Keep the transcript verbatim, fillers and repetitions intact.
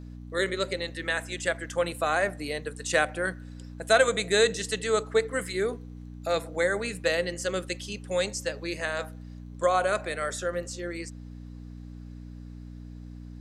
We're going to be looking into Matthew chapter twenty-five, the end of the chapter. I thought it would be good just to do a quick review of where we've been and some of the key points that we have brought up in our sermon series.